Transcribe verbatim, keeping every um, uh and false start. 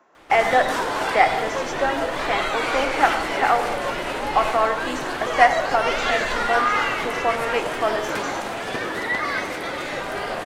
added that the system can also help health authorities assess public sentiment to formulate policies.